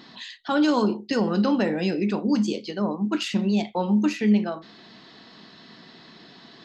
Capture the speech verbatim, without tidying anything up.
他们就对我们东北人有一种误解，觉得我们不吃面，我们不吃那个